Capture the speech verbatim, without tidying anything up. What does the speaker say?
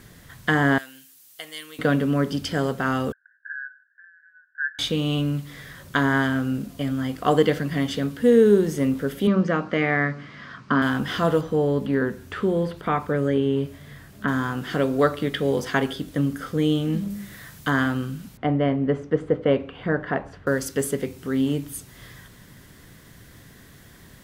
Um, and then we go into more detail about brushing um, and like all the different kind of shampoos and perfumes out there, um, how to hold your tools properly, um, how to work your tools, how to keep them clean, um, and then the specific haircuts for specific breeds.